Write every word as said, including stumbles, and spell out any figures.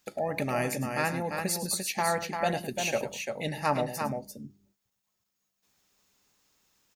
to organise an annual Christmas charity benefit show in Hamilton.